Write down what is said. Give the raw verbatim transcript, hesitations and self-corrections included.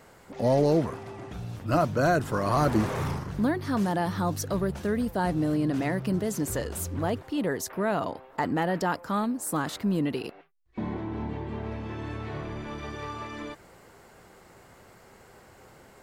all over. Not bad for a hobby. Learn how Meta helps over thirty-five million American businesses, like Peter's, grow at meta.com slash community.